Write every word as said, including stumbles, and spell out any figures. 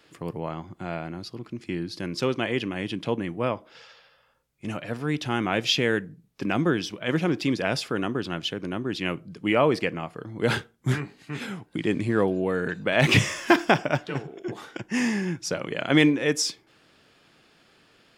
for a little while, uh, and I was a little confused. And so was my agent. My agent told me, well, you know, every time I've shared the numbers, every time the team's asked for numbers and I've shared the numbers, you know, we always get an offer. We, we didn't hear a word back. So, yeah, I mean, it's,